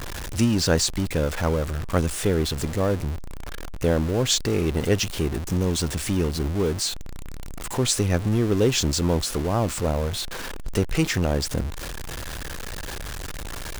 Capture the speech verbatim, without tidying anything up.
These I speak of, however, are the fairies of the garden. They are more staid and educated than those of the fields and woods. Of course they have near relations amongst the wildflowers, but they patronize them.